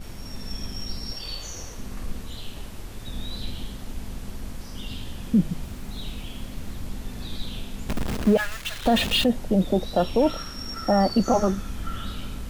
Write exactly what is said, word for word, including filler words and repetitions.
Ja życzę też wszystkim sukcesów i powodzenia